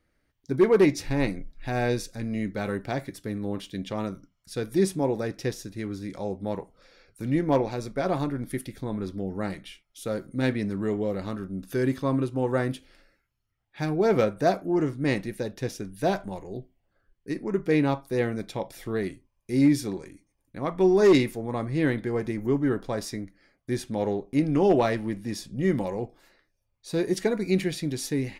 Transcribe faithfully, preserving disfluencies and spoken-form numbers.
The B Y D Tang has a new battery pack. It's been launched in China. So this model they tested here was the old model. The new model has about one hundred fifty kilometers more range. So maybe in the real world, one hundred thirty kilometers more range. However, that would have meant if they'd tested that model, it would have been up there in the top three easily. Now, I believe, from what I'm hearing, B Y D will be replacing this model in Norway with this new model. So it's going to be interesting to see